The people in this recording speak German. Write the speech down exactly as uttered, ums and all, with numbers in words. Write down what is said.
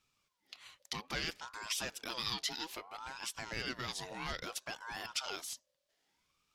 Die Datendurchsatz-N L T-Verbindung ist eine Reverse-Hall als bei A M Ts.